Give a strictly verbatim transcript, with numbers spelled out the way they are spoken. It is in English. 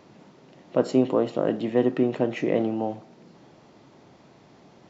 but Singapore is not A developing country any more